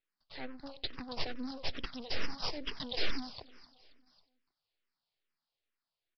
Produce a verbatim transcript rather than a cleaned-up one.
trembled and was immersed between the sausage and the sausage.